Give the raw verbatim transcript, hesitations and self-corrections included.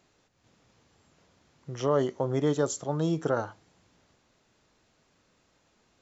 джой умереть от страны икра